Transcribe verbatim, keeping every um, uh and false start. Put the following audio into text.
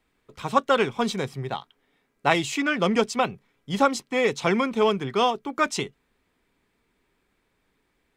다섯 달을 헌신했습니다. 나이 쉰을 넘겼지만 이십, 삼십 대의 젊은 대원들과 똑같이